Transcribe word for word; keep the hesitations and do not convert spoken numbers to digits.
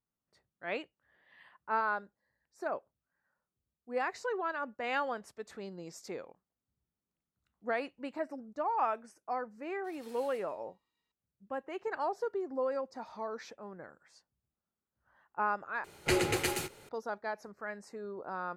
right? Um, so we actually want a balance between these two, right? Because dogs are very loyal, but they can also be loyal to harsh owners. Um, I, I've got some friends who um,